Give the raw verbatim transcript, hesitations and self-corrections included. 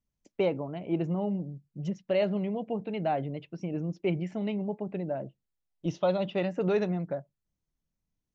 pegam, né? Eles não desprezam nenhuma oportunidade, né? Tipo assim, eles não desperdiçam nenhuma oportunidade. Isso faz uma diferença doida mesmo, cara.